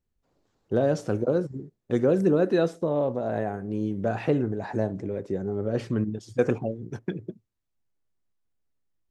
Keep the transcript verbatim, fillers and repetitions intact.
لا يا اسطى، الجواز الجواز دلوقتي يا اسطى بقى، يعني بقى حلم من الاحلام دلوقتي، يعني ما بقاش من اساسيات الحياه.